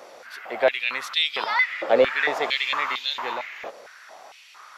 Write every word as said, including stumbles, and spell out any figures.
एका ठिकाणी स्टे केला आणि इकडेच एका ठिकाणी डिनर केला.